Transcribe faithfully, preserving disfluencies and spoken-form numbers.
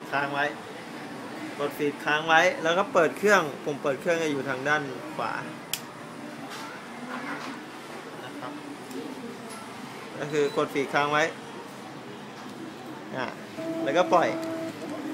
ค้างไว้กดฟีดค้างไว้แล้วก็เปิดเครื่องปุ่มเปิดเครื่องจะอยู่ทางด้านขวานะครับก็คือกดฟีดค้างไว้อ่าแล้วก็ปล่อย